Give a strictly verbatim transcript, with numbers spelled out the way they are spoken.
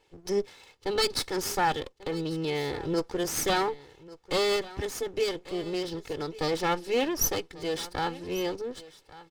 de também descansar a minha, o meu coração, uh, para saber que mesmo que eu não esteja a ver, sei que Deus está a vê-los